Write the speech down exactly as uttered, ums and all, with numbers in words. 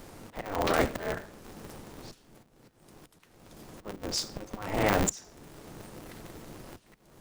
panel right there. Like this with my hands.